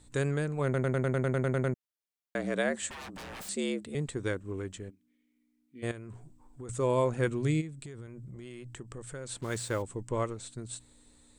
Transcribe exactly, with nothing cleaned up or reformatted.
Then men went I had actually received into that religion, and withal had leave given me to profess myself a Protestant.